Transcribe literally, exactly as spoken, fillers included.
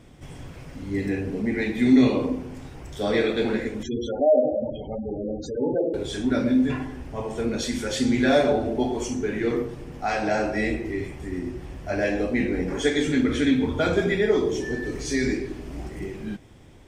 Y en el dos mil veintiuno todavía no tenemos la ejecución cerrada, estamos trabajando con la lanzadora, pero seguramente vamos a tener una cifra similar o un poco superior a la, de, este, a la del dos mil veinte. O sea que es una inversión importante en dinero, por supuesto excede